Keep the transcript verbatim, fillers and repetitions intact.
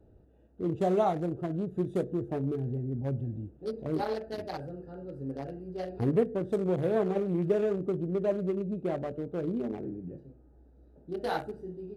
तो इंशाल्लाह आजम खान जी फिर से अपने फॉर्म में आ जाएंगे बहुत जल्दी। तो क्या लगता है कि आजम खान को जिम्मेदारी दी जाएगी? हंड्रेड परसेंट वो है हमारे लीडर है, उनको जिम्मेदारी देने की क्या बात हो, तो यही हमारे लीडर है। ये तो आसिफ सिद्दीकी